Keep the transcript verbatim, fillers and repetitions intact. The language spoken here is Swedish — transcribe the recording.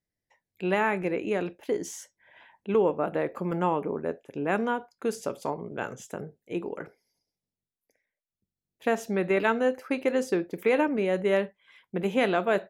lägre elpris, lovade kommunalrådet Lennart Gustafsson Vänstern igår. Pressmeddelandet skickades ut till flera medier, men det hela var ett